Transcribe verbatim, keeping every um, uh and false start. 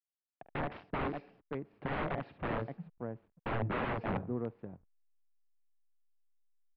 Express, Express, Express, Duracell, Duracell.